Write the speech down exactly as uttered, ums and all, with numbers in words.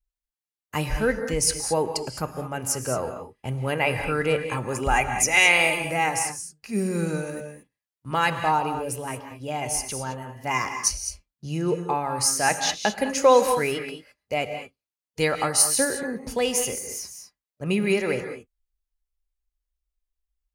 I heard this quote a couple months ago, and when I heard it, I was like, dang, that's good. My body was like, yes, Joanna, that. You are such a control freak that there are certain places. Let me reiterate.